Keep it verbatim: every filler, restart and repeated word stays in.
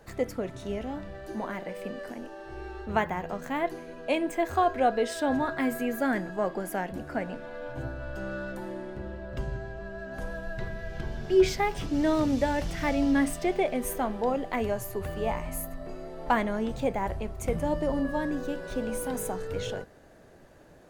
ترکیه را معرفی می‌کنیم و در آخر انتخاب را به شما عزیزان واگذار می‌کنیم. بیشک نامدارترین مسجد استانبول آیا صوفیه است، بنایی که در ابتدا به عنوان یک کلیسا ساخته شد